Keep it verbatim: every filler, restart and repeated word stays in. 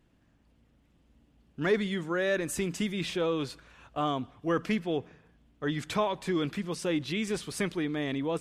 Maybe you've read and seen T V shows um, where people, or you've talked to, and people say Jesus was simply a man. He wasn't